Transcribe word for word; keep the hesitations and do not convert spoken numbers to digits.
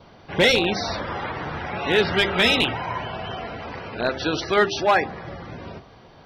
Base is McVaney. That's his third swipe.